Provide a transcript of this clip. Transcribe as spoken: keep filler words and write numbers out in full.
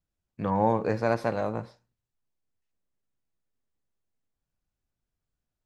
No, esas las saladas.